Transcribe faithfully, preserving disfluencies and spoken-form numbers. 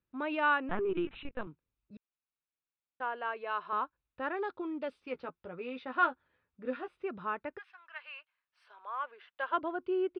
मया न निरीक्षितम्। शालायाः तरणकुण्डस्य च प्रवेशः गृहस्य भाटकसङ्ग्रहे समाविष्टः भवति इति।